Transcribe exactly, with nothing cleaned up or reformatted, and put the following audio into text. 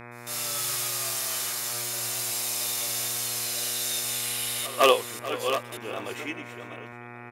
Alors, voilà, de la machine, je la